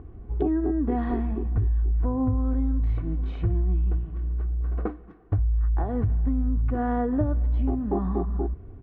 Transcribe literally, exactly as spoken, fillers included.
and I fall into Jimmy. I think I loved you more.